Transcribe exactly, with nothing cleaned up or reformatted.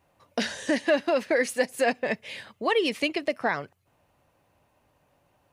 First, that's a what do you think of The Crown?